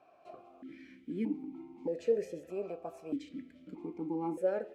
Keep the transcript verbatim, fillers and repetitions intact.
И научилась изделие подсвечник. Какой-то был азарт.